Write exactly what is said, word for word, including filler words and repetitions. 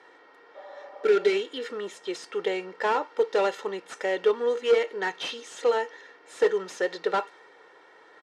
Prodej i v místě Studénka po telefonické domluvě na čísle sedm set dva.